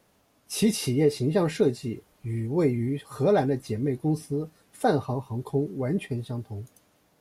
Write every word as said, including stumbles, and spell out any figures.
其企业形象设计与位于荷兰的姐妹公司泛航航空完全相同。